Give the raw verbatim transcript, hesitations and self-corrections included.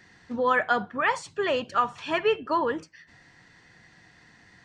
wore a breastplate of heavy gold